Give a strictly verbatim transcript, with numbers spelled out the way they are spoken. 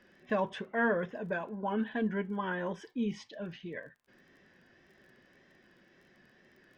fell to Earth about one hundred miles east of here.